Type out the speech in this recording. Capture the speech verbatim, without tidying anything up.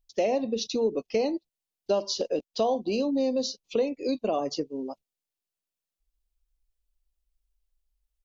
stedebestjoer bekend dat se it tal dielnimmers flink útwreidzje wolle.